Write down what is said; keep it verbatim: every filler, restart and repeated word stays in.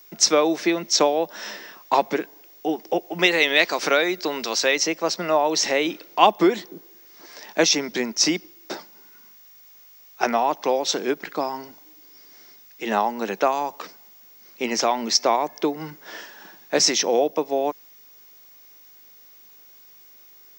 zwölf und so. Aber und, und wir haben mega Freude und was weiß ich, was wir noch alles haben. Aber es ist im Prinzip ein nahtloser Übergang in einen anderen Tag, in ein anderes Datum. Es ist oben geworden.